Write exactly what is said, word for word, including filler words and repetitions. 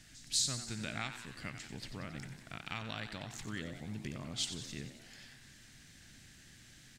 something that I feel comfortable with running. I, I like all three of them, to be honest with you.